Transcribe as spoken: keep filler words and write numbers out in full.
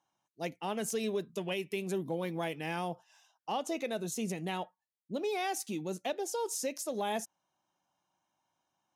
Like, honestly, with the way things are going right now, I'll take another season. Now, let me ask you, was episode six the last?